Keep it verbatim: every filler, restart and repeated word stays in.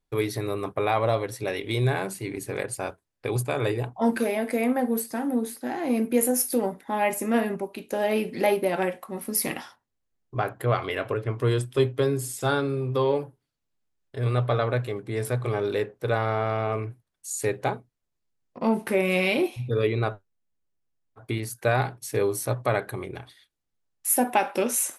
Te voy diciendo una palabra a ver si la adivinas y viceversa. ¿Te gusta la idea? Ok, ok, me gusta, me gusta. Empiezas tú, a ver si me doy un poquito de la idea, a ver cómo funciona. Va, que va. Mira, por ejemplo, yo estoy pensando en una palabra que empieza con la letra Z. Ok, Te doy una pista, se usa para caminar. zapatos.